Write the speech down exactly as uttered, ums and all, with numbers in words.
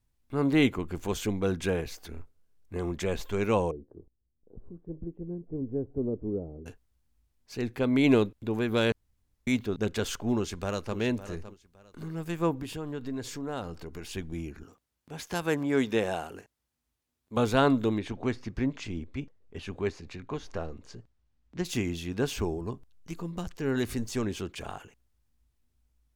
Non dico che fosse un bel gesto, né un gesto eroico. Fu semplicemente un gesto naturale. Se il cammino doveva essere seguito da ciascuno separatamente, non avevo bisogno di nessun altro per seguirlo. Bastava il mio ideale. Basandomi su questi principi e su queste circostanze, decisi da solo di combattere le finzioni sociali.